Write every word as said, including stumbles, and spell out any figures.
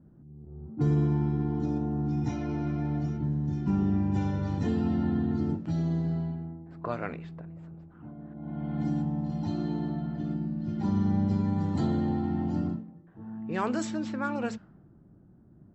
Skoro ništa nisam znala. I onda sam se malo ras...